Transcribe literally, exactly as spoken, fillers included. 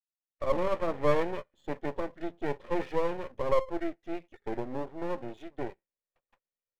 Alain Ravennes s'était impliqué très jeune dans la politique et le mouvement des idées.